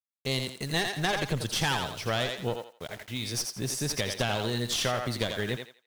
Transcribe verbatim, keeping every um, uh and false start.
And and that now it becomes a challenge, right? Well, geez, this this this guy's dialed in. It's sharp. He's got great.